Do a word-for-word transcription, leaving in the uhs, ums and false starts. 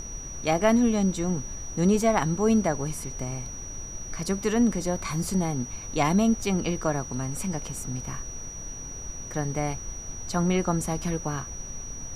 야간 훈련 중 눈이 잘 안 보인다고 했을 때 가족들은 그저 단순한 야맹증일 거라고만 생각했습니다. 그런데 정밀 검사 결과